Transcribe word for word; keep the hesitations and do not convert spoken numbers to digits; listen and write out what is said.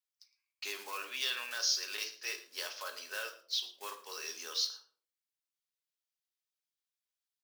que envolvía en una celeste diafanidad su cuerpo de diosa.